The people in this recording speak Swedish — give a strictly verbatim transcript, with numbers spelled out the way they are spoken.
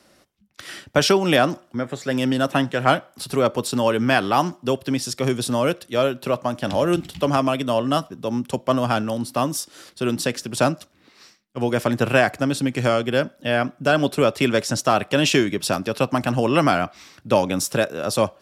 Personligen, om jag får slänga in mina tankar här, så tror jag på ett scenario mellan det optimistiska huvudscenariot. Jag tror att man kan ha runt de här marginalerna. De toppar nog här någonstans, så runt sextio procent. Jag vågar i alla fall inte räkna med så mycket högre. Eh, däremot tror jag att tillväxten är starkare än tjugo procent. Jag tror att man kan hålla de här dagens, alltså